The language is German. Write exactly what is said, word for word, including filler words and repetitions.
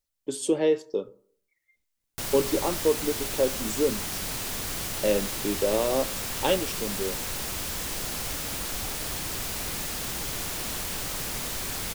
bis zur Hälfte. Und die Antwortmöglichkeiten sind entweder eine Stunde,